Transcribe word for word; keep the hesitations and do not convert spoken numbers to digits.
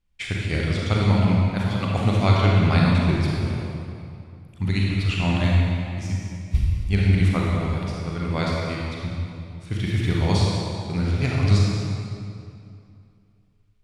Nicht verkehrt. Also, klar, immer auch 'ne einfach 'ne offene Frage stellen, um Meinungsbild zu hören. Um wirklich mal zu schauen, hey, wie sieht je nachdem, wie die Frage vorbereitet ist. Aber wenn du weißt, okay, fifty fifty raus, dann sagst du: „Ja, und das